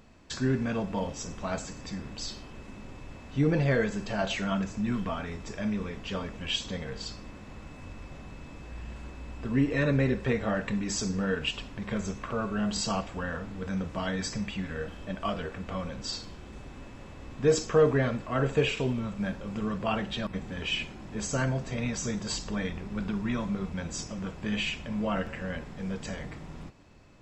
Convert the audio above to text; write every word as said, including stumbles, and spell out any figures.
screwed metal bolts and plastic tubes. Human hair is attached around its new body to emulate jellyfish stingers. The reanimated pig heart can be submerged because of programmed software within the body's computer and other components. This programmed artificial movement of the robotic jellyfish is simultaneously displayed with the real movements of the fish and water current in the tank.